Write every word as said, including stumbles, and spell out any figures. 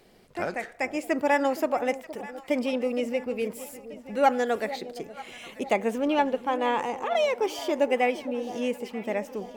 Tak, tak, tak, tak. Jestem poranną osobą, ale t- ten dzień był niezwykły, więc byłam na nogach szybciej. I tak, zadzwoniłam do pana, e, ale jakoś się dogadaliśmy i jesteśmy teraz tu